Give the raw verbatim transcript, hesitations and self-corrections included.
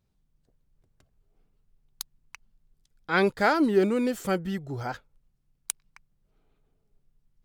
Ankaa mmienu ne fa bi gu ha.